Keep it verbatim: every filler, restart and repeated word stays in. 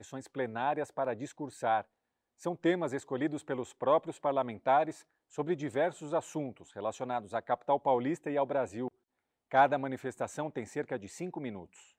sessões plenárias para discursar. São temas escolhidos pelos próprios parlamentares sobre diversos assuntos relacionados à capital paulista e ao Brasil. Cada manifestação tem cerca de cinco minutos.